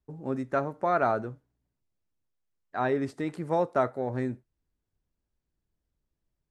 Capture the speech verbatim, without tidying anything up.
onde tava parado. Aí eles têm que voltar correndo.